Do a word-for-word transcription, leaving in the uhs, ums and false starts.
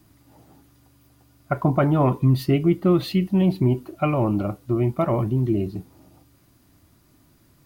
Accompagnò in seguito Sydney Smith a Londra, dove imparò l'inglese.